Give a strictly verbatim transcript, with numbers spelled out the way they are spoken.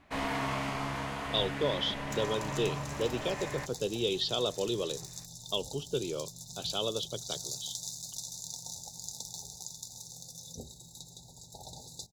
El cos davanter dedicat a cafeteria i sala polivalent, el posterior a sala d'espectacles.